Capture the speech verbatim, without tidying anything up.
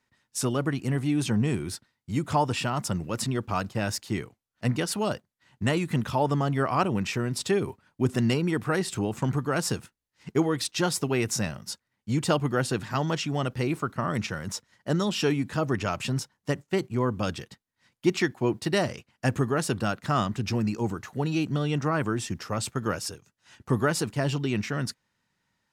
Celebrity interviews or news, you call the shots on what's in your podcast queue. And guess what? Now you can call them on your auto insurance too with the Name Your Price tool from Progressive. It works just the way it sounds. You tell Progressive how much you want to pay for car insurance, and they'll show you coverage options that fit your budget. Get your quote today at Progressive dot com to join the over twenty-eight million drivers who trust Progressive. Progressive Casualty Insurance.